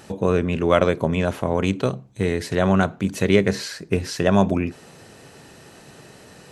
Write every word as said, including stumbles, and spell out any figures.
Un poco de mi lugar de comida favorito. Eh, se llama una pizzería que es- es- se llama Vulcano.